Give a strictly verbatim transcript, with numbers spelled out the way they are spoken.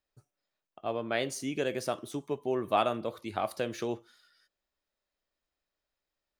Aber mein Sieger der gesamten Super Bowl war dann doch die Halftime-Show.